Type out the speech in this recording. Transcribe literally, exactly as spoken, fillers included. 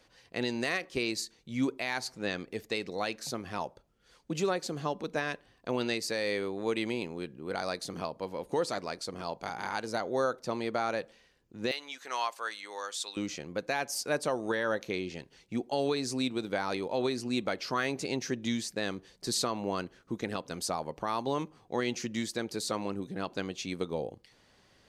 And in that case, you ask them if they'd like some help. Would you like some help with that? And when they say, what do you mean? Would, would I like some help? Of, of course I'd like some help. How, how does that work? Tell me about it. Then you can offer your solution. But that's that's a rare occasion. You always lead with value. Always lead by trying to introduce them to someone who can help them solve a problem or introduce them to someone who can help them achieve a goal.